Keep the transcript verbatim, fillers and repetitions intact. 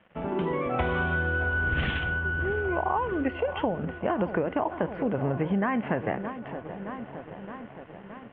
Ja, ein bisschen schon. Ja, das gehört ja auch dazu, dass man sich hineinversetzt.